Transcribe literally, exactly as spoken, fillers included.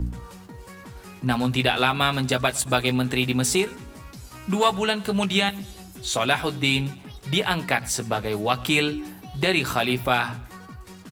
Namun tidak lama menjabat sebagai menteri di Mesir, dua bulan kemudian Salahuddin diangkat sebagai wakil dari Khalifah